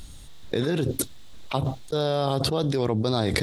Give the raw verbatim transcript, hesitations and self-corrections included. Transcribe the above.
قدرت. حتى هتودي وربنا هيكرمك.